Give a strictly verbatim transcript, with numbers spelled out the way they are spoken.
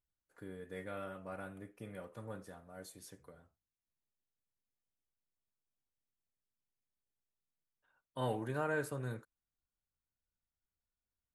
그 내가 말한 느낌이 어떤 건지 아마 알 수 있을 거야. 어, 우리나라에서는